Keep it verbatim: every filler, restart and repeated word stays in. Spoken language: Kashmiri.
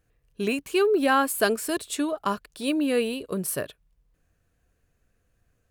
لیتھیئم یا سنگصر چھُ اکھ کیمیٲیی عُنصر۔